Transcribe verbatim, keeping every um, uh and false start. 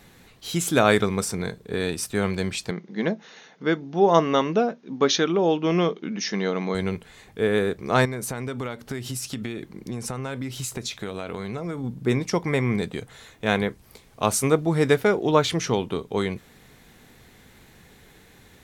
hisle ayrılmasını e, istiyorum demiştim güne. Ve bu anlamda başarılı olduğunu düşünüyorum oyunun. E, aynı sende bıraktığı his gibi insanlar bir hisle çıkıyorlar oyundan ve bu beni çok memnun ediyor. Yani aslında bu hedefe ulaşmış oldu oyun.